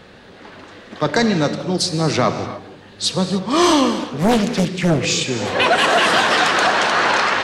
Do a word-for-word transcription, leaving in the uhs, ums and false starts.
Пока не наткнулся на жабу. Смотрю, а, вон ты теща.